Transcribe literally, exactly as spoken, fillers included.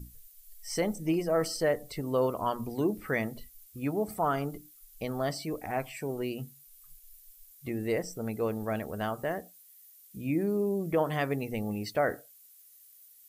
Since these are set to load on Blueprint, you will find, unless you actually do this, let me go ahead and run it without that, you don't have anything when you start.